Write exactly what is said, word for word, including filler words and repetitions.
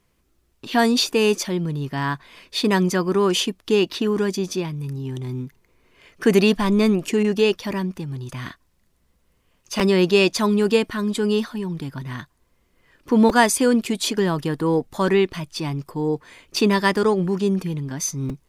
현 시대의 젊은이가 신앙적으로 쉽게 기울어지지 않는 이유는 그들이 받는 교육의 결함 때문이다. 자녀에게 정욕의 방종이 허용되거나 부모가 세운 규칙을 어겨도 벌을 받지 않고 지나가도록 묵인되는 것은